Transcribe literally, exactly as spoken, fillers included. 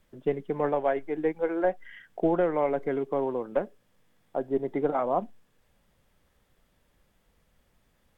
ജനിക്കുമ്പോഴുള്ള വൈകല്യങ്ങളുടെ കൂടെയുള്ള കേൾവിക്കുറവുകളുണ്ട്. അത് ജനറ്റിക്കൽ ആവാം,